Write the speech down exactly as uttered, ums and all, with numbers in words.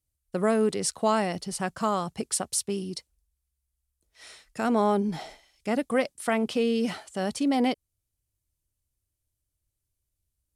The road is quiet as her car picks up speed. Come on, get a grip, Frankie. Thirty minutes.